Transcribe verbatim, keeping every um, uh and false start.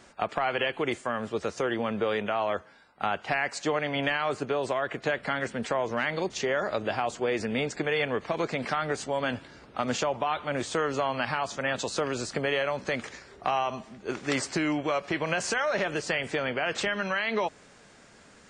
uh, private equity firms with a thirty-one billion dollar uh, tax. Joining me now is the bill's architect, Congressman Charles Rangel, chair of the House Ways and Means Committee, and Republican Congresswoman uh, Michelle Bachmann, who serves on the House Financial Services Committee. I don't think um, these two uh, people necessarily have the same feeling about it. Chairman Rangel.